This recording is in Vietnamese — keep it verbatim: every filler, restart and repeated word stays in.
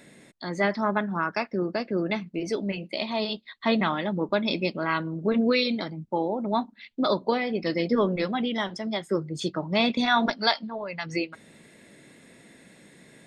Ờ, giao thoa văn hóa các thứ, các thứ này. Ví dụ mình sẽ hay hay nói là mối quan hệ việc làm win-win ở thành phố, đúng không? Nhưng mà ở quê thì tớ thấy thường nếu mà đi làm trong nhà xưởng thì chỉ có nghe theo mệnh lệnh thôi, làm gì mà